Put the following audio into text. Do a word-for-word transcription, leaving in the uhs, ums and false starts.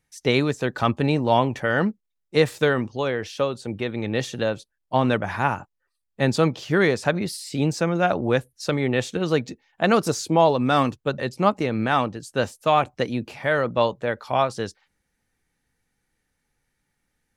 stay with their company long-term if their employer showed some giving initiatives on their behalf. And so I'm curious, have you seen some of that with some of your initiatives? Like, I know it's a small amount, but it's not the amount, it's the thought that you care about their causes.